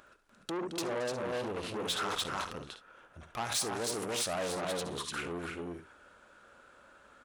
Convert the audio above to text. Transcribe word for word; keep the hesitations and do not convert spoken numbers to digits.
Don't tell anyone here what's happened, and pass the word of silence to his crew.